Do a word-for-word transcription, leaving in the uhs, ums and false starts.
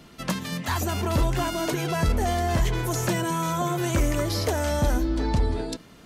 Estás a provocar pra me bater, você não me deixa.